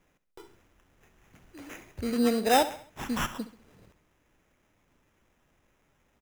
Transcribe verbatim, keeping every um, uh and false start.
Ленинград, сиськи.